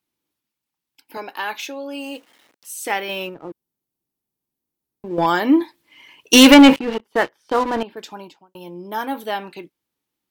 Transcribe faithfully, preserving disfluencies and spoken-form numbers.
from actually setting one, even if you had set so many for twenty twenty and none of them could